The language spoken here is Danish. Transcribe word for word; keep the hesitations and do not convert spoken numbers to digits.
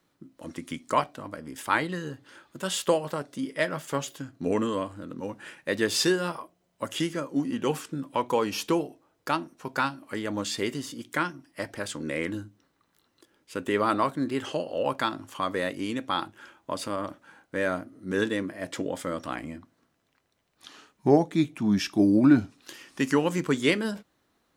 om det gik godt, og hvad vi fejlede. Og der står der de allerførste måneder, eller måneder, at jeg sidder og kigger ud i luften og går i stå gang på gang, og jeg må sættes i gang af personalet. Så det var nok en lidt hård overgang fra at være ene barn, og så være medlem af toogfyrre drenge. Hvor gik du i skole? Det gjorde vi på hjemmet.